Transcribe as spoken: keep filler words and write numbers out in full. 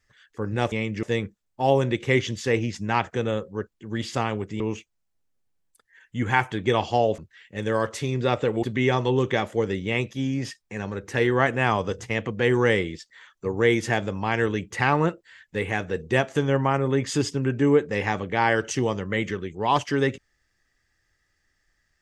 for nothing. Angel thing. All indications say he's not going to re- re-sign with the Eagles. You have to get a haul. And there are teams out there to be on the lookout for. The Yankees, and I'm going to tell you right now, the Tampa Bay Rays. The Rays have the minor league talent. They have the depth in their minor league system to do it. They have a guy or two on their major league roster they